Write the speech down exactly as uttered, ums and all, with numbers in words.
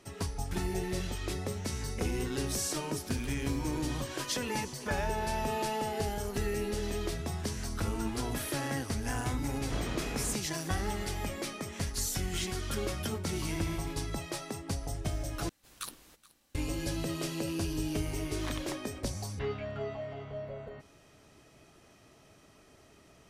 Plus. Et le sens de l'humour, je l'ai perdu. Comment faire l'amour? Si j'avais su, j'ai tout oublié.